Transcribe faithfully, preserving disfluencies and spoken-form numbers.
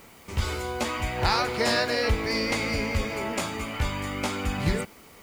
How can it be?